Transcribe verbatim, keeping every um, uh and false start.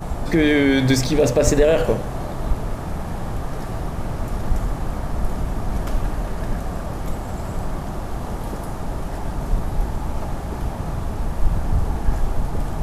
que de ce qui va se passer derrière, quoi.